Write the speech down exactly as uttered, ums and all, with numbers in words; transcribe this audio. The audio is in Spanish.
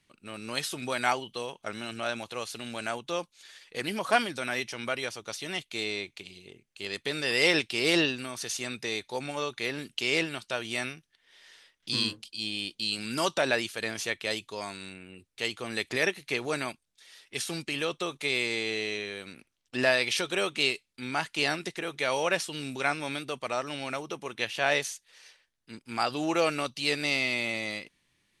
no, no es un buen auto, al menos no ha demostrado ser un buen auto. El mismo Hamilton ha dicho en varias ocasiones que, que, que depende de él, que él no se siente cómodo, que él, que él no está bien. Y, Mm. y- y nota la diferencia que hay con, que hay con Leclerc, que bueno, es un piloto que la, yo creo que más que antes, creo que ahora es un gran momento para darle un buen auto porque allá es m- maduro, no tiene